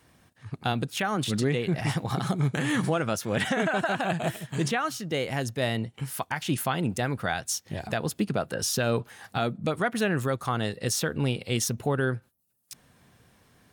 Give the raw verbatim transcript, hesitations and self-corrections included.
Um, but the challenge would to we? date, well, one of us would. The challenge to date has been f- actually finding Democrats yeah. that will speak about this. So, uh, but Representative Ro Khanna is certainly a supporter